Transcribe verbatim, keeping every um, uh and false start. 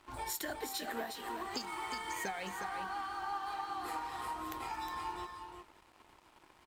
Stop it, Chicken Rush. Sorry, sorry.